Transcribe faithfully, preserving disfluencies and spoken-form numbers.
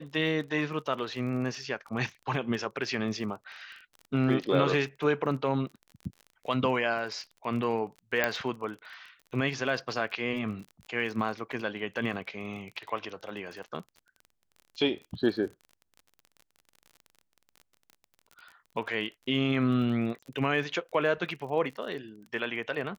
de, de disfrutarlo sin necesidad como de ponerme esa presión encima. Mm, Sí, no sé, claro. tú de pronto, cuando veas, cuando veas fútbol, tú me dijiste la vez pasada que, que ves más lo que es la liga italiana que, que cualquier otra liga, ¿cierto? Sí, sí, sí. Ok, y mm, tú me habías dicho, ¿cuál era tu equipo favorito del- de la liga italiana?